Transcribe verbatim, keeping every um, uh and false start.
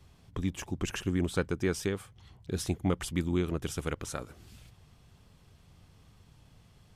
pedido de desculpas que escrevi no site da T S F, assim como me apercebi do erro na terça-feira passada.